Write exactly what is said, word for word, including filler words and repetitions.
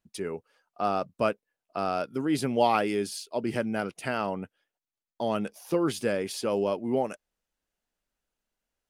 to. Uh, but uh, the reason why is I'll be heading out of town on Thursday, so uh, we won't